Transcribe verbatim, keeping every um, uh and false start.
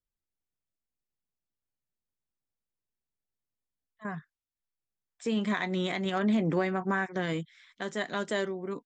ค่ะ จริงค่ะอันนี้อันนี้อ้นเห็นด้วยมากๆเลยเราจะเราจะรู้